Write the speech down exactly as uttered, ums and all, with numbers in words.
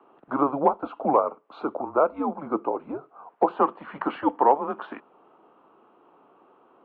Graduat escolar, secundària obligatòria o certificació prova d'accés?